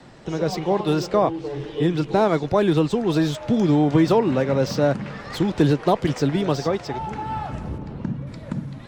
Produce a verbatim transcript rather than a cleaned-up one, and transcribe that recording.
me ka siin korduses ka ilmselt näeme, kui palju seal suluseisust puudu võis olla, igatahes suhteliselt napilt seal viimase kaitsega.